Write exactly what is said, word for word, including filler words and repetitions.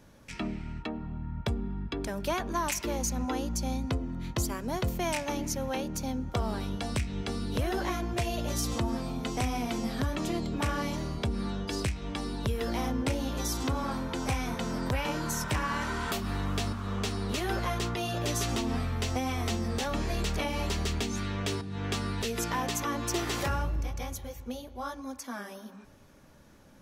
Don't get lost cause I'm waiting. Summer feelings are waiting, boy. You and me is more than a hundred miles. You and me is more than the great sky. You and me is more than the lonely days. It's our time to go. Dance with me one more time.